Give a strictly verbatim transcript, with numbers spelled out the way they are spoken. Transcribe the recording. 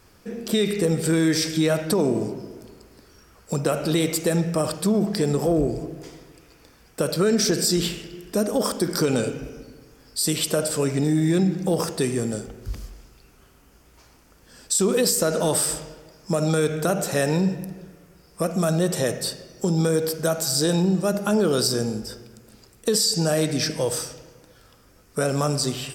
Kiek dem Vösch gi a to, und dat lädt dem partout ken roh. Dat wünschet sich, dat ochte könne, sich dat vergnügen ochte jünne. So ist dat oft, man möt dat hen, wat man net het, und möt dat sinn, wat andere sind. Ist neidisch oft, weil man sich